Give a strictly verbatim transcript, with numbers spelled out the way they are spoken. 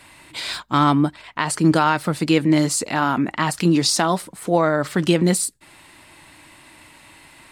um, asking God for forgiveness, um, asking yourself for forgiveness.